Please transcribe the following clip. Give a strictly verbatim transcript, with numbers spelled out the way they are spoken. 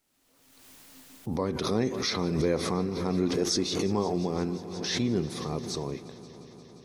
Bei Dreischeinwerfern handelt es sich immer um ein Schienenfahrzeug.